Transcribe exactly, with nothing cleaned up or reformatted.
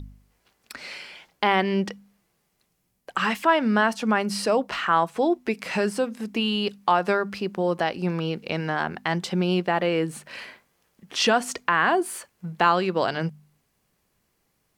And I find masterminds so powerful because of the other people that you meet in them. And to me, that is just as valuable and